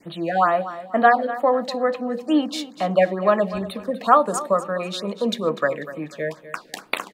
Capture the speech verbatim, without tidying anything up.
G I, and I look forward to working with each and every one of you to propel this corporation into a brighter future.